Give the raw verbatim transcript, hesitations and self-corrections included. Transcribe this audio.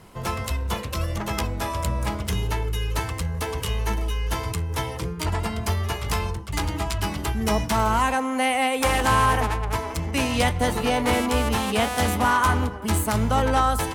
No paran de llegar, billetes vienen y billetes van, pisando los